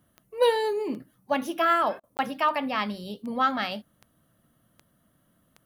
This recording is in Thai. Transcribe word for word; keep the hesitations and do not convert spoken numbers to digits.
มึงวันที่เก้าวันที่เก้ากันยานี้มึงว่างไหม